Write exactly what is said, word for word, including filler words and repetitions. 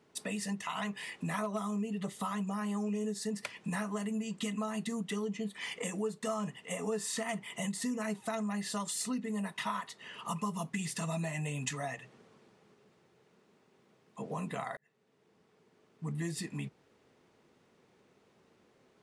space and time, not allowing me to define my own innocence, not letting me get my due diligence. It was done, it was said, and soon I found myself sleeping in a cot above a beast of a man named Dread. But one guard would visit me